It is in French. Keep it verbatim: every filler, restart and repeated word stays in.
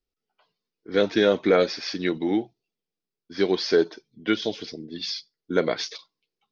vingt et un place Seigneaubeau, zéro sept, deux cent soixante-dix Lamastre